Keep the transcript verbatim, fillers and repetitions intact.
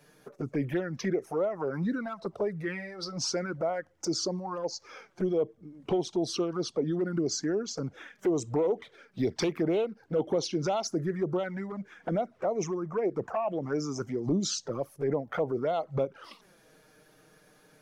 that they guaranteed it forever, and you didn't have to play games and send it back to somewhere else through the postal service, but you went into a Sears, and if it was broke, you take it in, no questions asked, they give you a brand new one, and that, that was really great. The problem is, is if you lose stuff, they don't cover that, but